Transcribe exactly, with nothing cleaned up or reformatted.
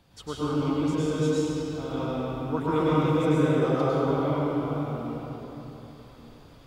It's working on pieces, uh, working on things that are